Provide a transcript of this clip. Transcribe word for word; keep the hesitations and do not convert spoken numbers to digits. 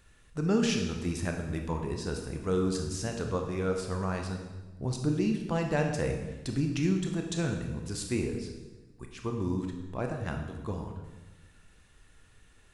The motion of these heavenly bodies as they rose and set above the earth's horizon was believed by Dante to be due to the turning of the spheres, which were moved by the hand of God.